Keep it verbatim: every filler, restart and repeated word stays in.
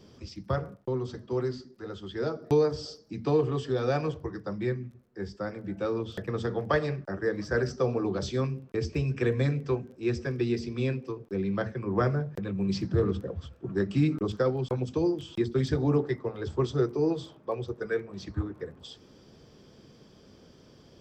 participar todos los sectores de la sociedad, todas y todos los ciudadanos, porque también están invitados a que nos acompañen a realizar esta homologación, este incremento y este embellecimiento de la imagen urbana en el municipio de Los Cabos. Porque aquí Los Cabos somos todos y estoy seguro que con el esfuerzo de todos vamos a tener el municipio que queremos.